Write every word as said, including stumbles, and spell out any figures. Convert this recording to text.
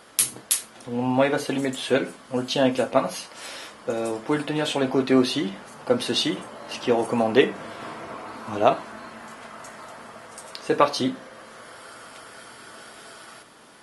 Moi il va s'allumer tout seul, on le tient avec la pince. Euh, vous pouvez le tenir sur les côtés aussi, comme ceci, ce qui est recommandé. Voilà. C'est parti.